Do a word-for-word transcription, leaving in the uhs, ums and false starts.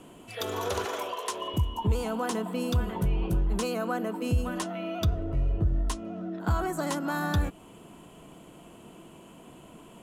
Me, I wanna be, me, I wanna be, always on your mind.